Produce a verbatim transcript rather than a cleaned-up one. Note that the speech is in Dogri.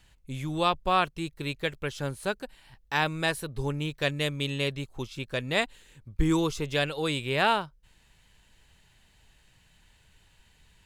युवा भारती क्रिकट प्रशंसक ऐम्म.ऐस्स. धोनी कन्नै मिलने दी खुशी कन्नै बेहोश जन होई गेआ।